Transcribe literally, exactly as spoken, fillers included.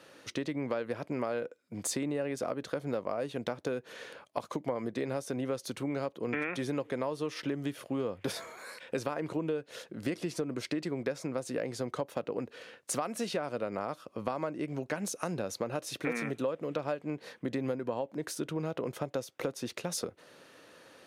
bestätigen, weil wir hatten mal ein zehnjähriges Abi-Treffen, da war ich und dachte, ach guck mal, mit denen hast du nie was zu tun gehabt und mhm. die sind noch genauso schlimm wie früher. Das, es war im Grunde wirklich so eine Bestätigung dessen, was ich eigentlich so im Kopf hatte. Und zwanzig Jahre danach war man irgendwo ganz anders. Man hat sich plötzlich mhm. mit Leuten unterhalten, mit denen man überhaupt nichts zu tun hatte und fand das plötzlich klasse.